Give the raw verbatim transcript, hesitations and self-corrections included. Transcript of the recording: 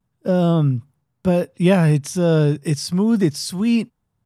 Um, but yeah, it's uh, it's smooth, it's sweet.